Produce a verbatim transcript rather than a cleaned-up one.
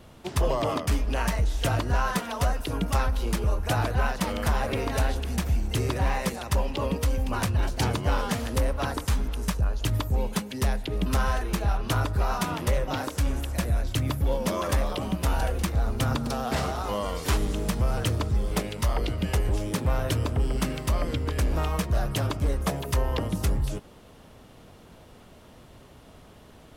One big night, extra large. I want to park in your garage. Carry dash, B P, they rise. A bomb bomb give man a stand. I never see this dance before. Black Maria Maka. Never see this dance before. Maria Maka. Now that I'm getting